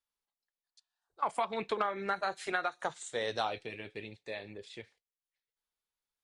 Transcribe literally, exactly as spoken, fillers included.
No, fa conto una, una tazzina da caffè, dai, per, per intenderci.